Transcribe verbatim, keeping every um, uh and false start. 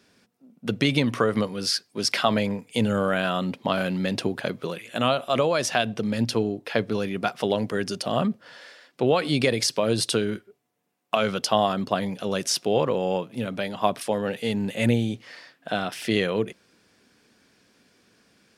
the big improvement was was coming in and around my own mental capability. And I, I'd always had the mental capability to bat for long periods of time. But what you get exposed to over time playing elite sport or, you know, being a high performer in any uh, field,